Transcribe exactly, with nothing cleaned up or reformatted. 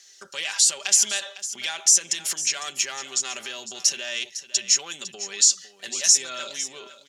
But yeah, so estimate we got sent in from John. John was not available today to join the boys, and the estimate that we will